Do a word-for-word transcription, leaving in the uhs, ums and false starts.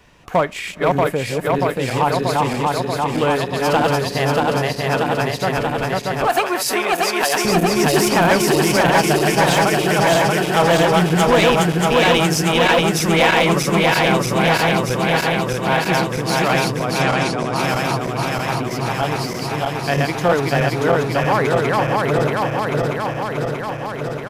Approach, approach, approach, approach, I think we've seen it. I think we've seen it. And Victoria was like, "You're on Mario, you're on Mario, you're on Mario, you're on Mario, you're on Mario."